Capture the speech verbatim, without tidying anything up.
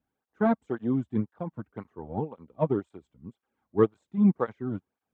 Traps are used in comfort control and other systems where the steam pressure is